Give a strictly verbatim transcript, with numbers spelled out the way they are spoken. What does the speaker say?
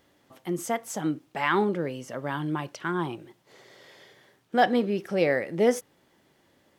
and set some boundaries around my time. Let me be clear, this